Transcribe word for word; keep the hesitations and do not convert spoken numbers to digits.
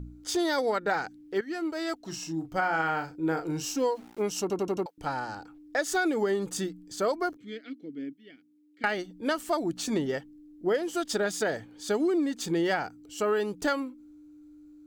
Chinya woda ewiem beye kusu pa na nso nso pa. Esane wenti se wobepue akoba bia kai na fa wo chineye. We nso kire se se wunni chineye a sori ntem